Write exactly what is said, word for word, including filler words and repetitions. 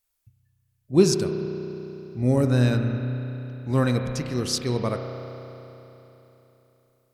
wisdom more than learning a particular skill about a